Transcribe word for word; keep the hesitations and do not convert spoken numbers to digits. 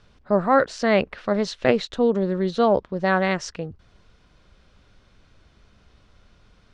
Her heart sank, for his face told her the result without asking.